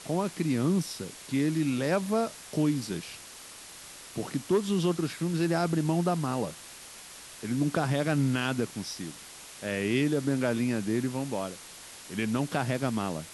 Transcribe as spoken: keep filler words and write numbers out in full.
com a criança que ele leva coisas. Porque todos os outros filmes ele abre mão da mala. Ele não carrega nada consigo. É ele, a bengalinha dele e vambora. Ele não carrega mala.